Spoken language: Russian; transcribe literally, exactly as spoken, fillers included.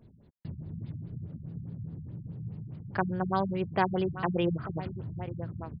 Канал Виталий Орехов.